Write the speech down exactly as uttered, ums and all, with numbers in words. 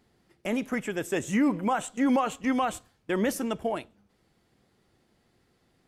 Any preacher that says, you must, you must, you must, they're missing the point.